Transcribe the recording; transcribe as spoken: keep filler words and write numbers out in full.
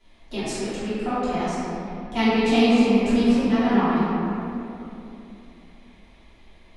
against which we protest can be changed in intrinsic anonymity